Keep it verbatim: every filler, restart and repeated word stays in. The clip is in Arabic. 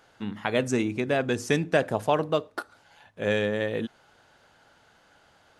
حاجات زي كده. بس انت كفردك، آه،